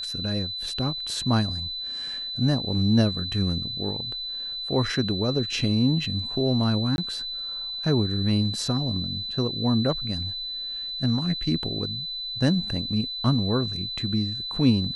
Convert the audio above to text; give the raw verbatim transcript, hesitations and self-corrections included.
facts that I have stopped smiling, and that will never do in the world. For should the weather change and cool my wax, I would remain solemn until it warmed up again, and my people would then think me unworthy to be the queen